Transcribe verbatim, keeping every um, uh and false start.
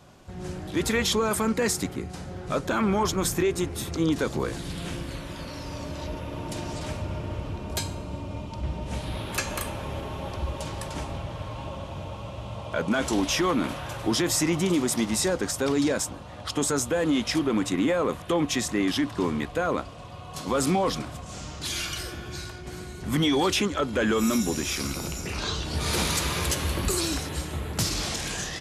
Ведь речь шла о фантастике, а там можно встретить и не такое. Однако ученым уже в середине восьмидесятых стало ясно, что создание чудо-материалов, в том числе и жидкого металла, возможно в не очень отдаленном будущем.